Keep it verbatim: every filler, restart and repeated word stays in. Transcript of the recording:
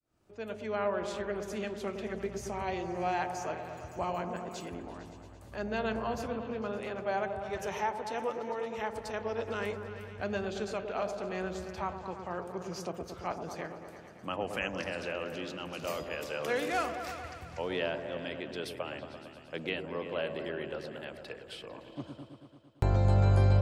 Within a few hours, you're going to see him sort of take a big sigh and relax, like, wow, I'm not itchy anymore. And then I'm also going to put him on an antibiotic. He gets a half a tablet in the morning, half a tablet at night, and then it's just up to us to manage the topical part with the stuff that's caught in his hair. My whole family has allergies. Now my dog has allergies. There you go. Oh, yeah, he'll make it just fine. Again, real glad to hear he doesn't have ticks, so.